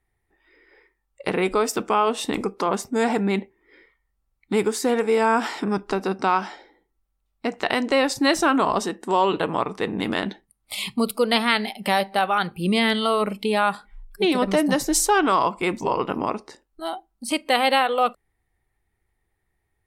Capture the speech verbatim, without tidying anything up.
erikoistapaus, niin kuin tuosta myöhemmin niin kuin selviää, mutta tota, että entä jos ne sanoo sit Voldemortin nimen? Mut kun nehän käyttää vaan Pimeän Lordia. Niin, mutta entäs ne sanookin Voldemort? No, sitten heidän luo